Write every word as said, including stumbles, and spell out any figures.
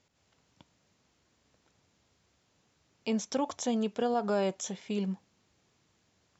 инструкция не прилагается фильм